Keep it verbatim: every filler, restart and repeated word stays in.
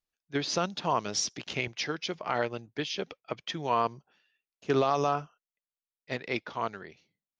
Their son Thomas became Church of Ireland Bishop of Tuam, Killala and Achonry.